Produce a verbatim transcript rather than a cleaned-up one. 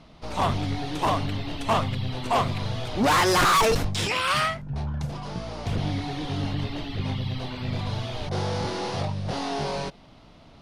Punk, punk, punk, punk. ولايك